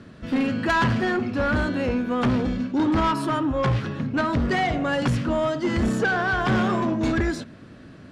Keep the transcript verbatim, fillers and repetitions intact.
Ficar tentando em vão, o nosso amor não tem mais condição. Por isso